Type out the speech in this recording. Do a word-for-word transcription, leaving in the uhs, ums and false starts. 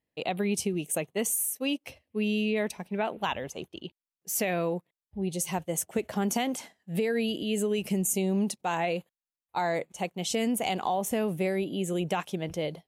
every two weeks. Like this week, we are talking about ladder safety. So we just have this quick content, very easily consumed by our technicians and also very easily documented